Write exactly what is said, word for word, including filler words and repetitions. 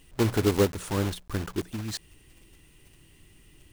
One could have read the finest print with ease.